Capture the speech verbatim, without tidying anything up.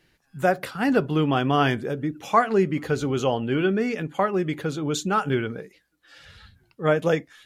that kind of blew my mind, partly because it was all new to me and partly because it was not new to me. Right. Like